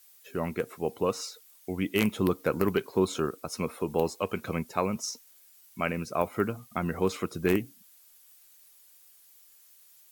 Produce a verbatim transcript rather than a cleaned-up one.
here on Get Football Plus, where we aim to look that little bit closer at some of football's up-and-coming talents. My name is Alfred. I'm your host for today.